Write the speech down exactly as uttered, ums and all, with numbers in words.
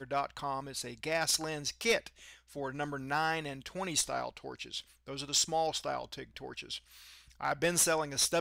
dot com is a gas lens kit for number nine and twenty style torches. Those are the small style TIG torches. I've been selling a stub